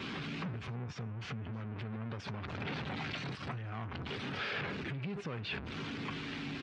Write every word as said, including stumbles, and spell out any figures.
Information wusste nicht mal, wie man das macht. Naja, wie geht's euch?